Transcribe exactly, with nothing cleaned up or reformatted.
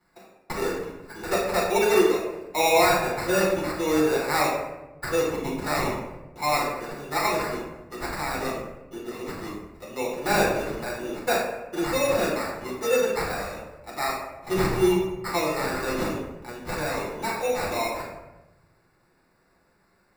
Oh, I have a careful story of how careful town part of personality was tied up with the history of North America, and in effect, it is also like a bit of a tale about history, colonization, and sales. And that all starts